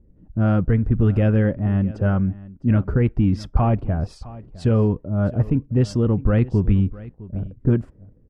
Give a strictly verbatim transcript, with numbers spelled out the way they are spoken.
uh, bring people together and, um, you know, create these podcasts. So uh, I think this little break will be uh, good